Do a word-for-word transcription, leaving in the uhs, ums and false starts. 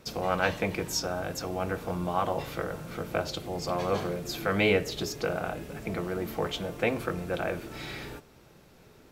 And I think it's uh, it's a wonderful model for, for festivals all over. It's for me, it's just uh, I think a really fortunate thing for me that I've